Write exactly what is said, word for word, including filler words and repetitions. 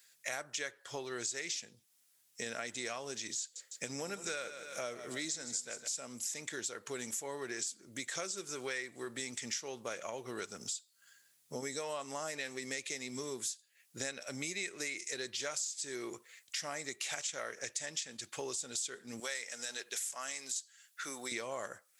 abject polarization in ideologies. And one of the uh, reasons that some thinkers are putting forward is because of the way we're being controlled by algorithms. When we go online and we make any moves, then immediately it adjusts to trying to catch our attention to pull us in a certain way, and then it defines who we are.